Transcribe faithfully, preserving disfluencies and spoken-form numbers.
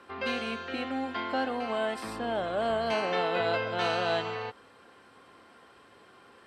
diri pinuh karumasaan